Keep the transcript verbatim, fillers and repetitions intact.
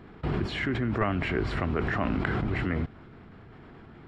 It's shooting branches from the trunk, which means